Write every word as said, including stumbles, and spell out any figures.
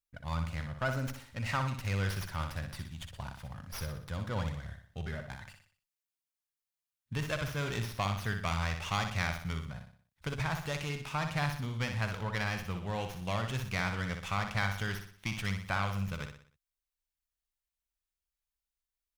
on-camera presence, and how he tailors his content to each platform. So don't go anywhere. We'll be right back. This episode is sponsored by Podcast Movement. For the past decade, Podcast Movement has organized the world's largest gathering of podcasters featuring thousands of